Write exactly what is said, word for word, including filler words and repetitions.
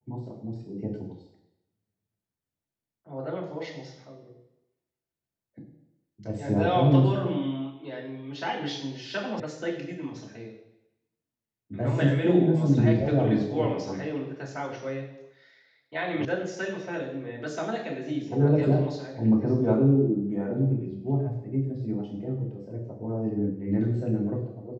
مصر مصر وديت ومصر. هو ده ما يعتبرش مصر لحد دلوقتي. بس يعني ده لو كان يعتبر مصر. م- يعني مش عارف، مش مش شبه مصر، ده ستايل جديد من المسرحيه. ان هم بس ستيل يعملوا مثلا مسرحيه كده بيضيع كل اسبوع، الموضوع شويه. مسرحيه مدتها ساعه وشويه. يعني مش ده الستايل المسرحيه القديمه يعني، بس عامه كان لذيذ خلي يعني، بالك، عديات لا ومصر كان هم كانوا لذيذ. بيعرضوا بيعرضوا في الاسبوع حفلتين في نفس اليوم، عشان كده كنت بسالك في حوار عادل امام، لان انا مثلا لما رحت حضرت